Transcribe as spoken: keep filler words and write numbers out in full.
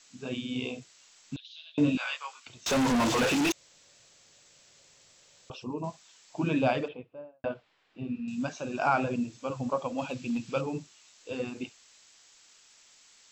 زي نشأنا بين اللعيبه وكريستيانو رونالدو، لكن ميسي برشلونه كل اللعيبه شايفاه المثل الاعلى بالنسبه لهم، رقم واحد بالنسبه لهم.